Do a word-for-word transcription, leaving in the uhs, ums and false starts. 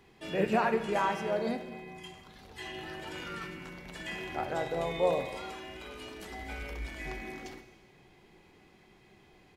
Dari hari biasa ni. Tak ada tombol.